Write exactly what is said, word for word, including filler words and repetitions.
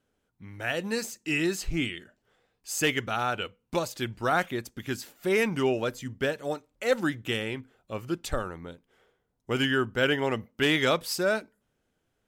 Madness is here. Say goodbye to busted brackets because FanDuel lets you bet on every game of the tournament. Whether you're betting on a big upset